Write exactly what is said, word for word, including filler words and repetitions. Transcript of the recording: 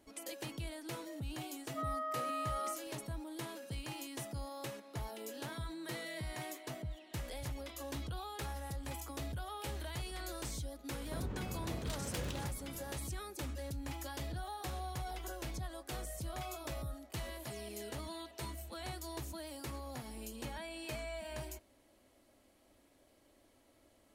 Sé que quieres lo mismo que yo. Y si ya estamos en la disco, bailame. Tengo el control para el descontrol. Traigan los shots, no hay autocontrol. Soy la sensación, siente mi calor. Aprovecha la ocasión que quiero tu fuego, fuego. Ay, ay, yeah.